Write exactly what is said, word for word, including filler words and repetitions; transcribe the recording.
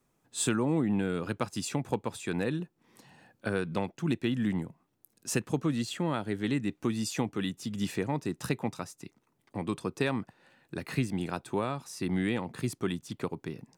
selon une répartition proportionnelle euh, dans tous les pays de l'Union. Cette proposition a révélé des positions politiques différentes et très contrastées. En d'autres termes, la crise migratoire s'est muée en crise politique européenne.